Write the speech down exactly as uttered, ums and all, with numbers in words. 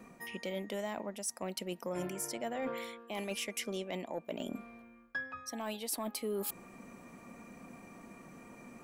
If you didn't do that, we're just going to be gluing these together, and make sure to leave an opening. So now you just want to